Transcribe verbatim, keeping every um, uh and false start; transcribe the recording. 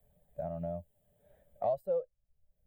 I don't know. Also,